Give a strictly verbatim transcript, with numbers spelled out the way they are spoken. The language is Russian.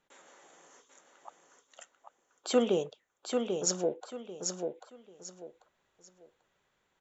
тюлень, тюлень, звук, звук, звук, звук.